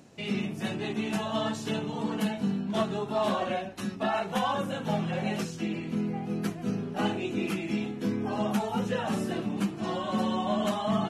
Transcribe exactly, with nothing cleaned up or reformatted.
زندگی رو عاشقونه ما دوباره پرواز مهشتی همی گیریم با اوج آسمون ها